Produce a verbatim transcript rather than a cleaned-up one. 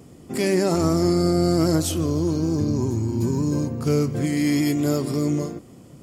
के आंसू कभी नगमा